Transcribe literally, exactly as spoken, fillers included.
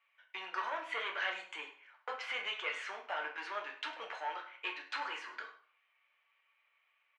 Une grande cérébralité, obsédées qu'elles sont par le besoin de tout comprendre et de tout résoudre.